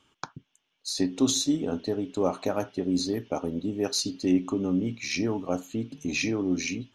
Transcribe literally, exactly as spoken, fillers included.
C'est aussi un territoire caractérisé par une diversité économique, géographique et géologique